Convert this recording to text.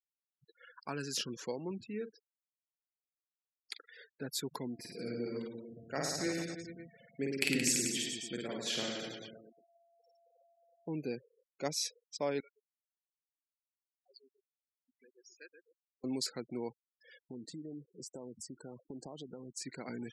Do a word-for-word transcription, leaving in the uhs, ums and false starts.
Alles ist schon vormontiert. Dazu kommt äh, Gasgrill mit Killswitch mit Ausschalter. Und der Gassäule. Man muss halt nur montieren. Es dauert circa, Montage dauert circa eine